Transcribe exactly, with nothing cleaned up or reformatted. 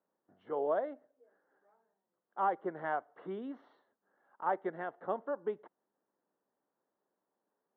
joy. I can have peace. I can have comfort because